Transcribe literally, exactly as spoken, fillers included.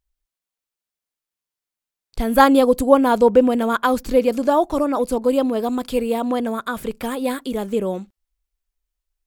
Tanzania gũtugwo na thũmbĩ mwena wa Australia thutha wa gũkorwo na ũtongoria mwega makĩria mwena wa Afrika ya irathĩro.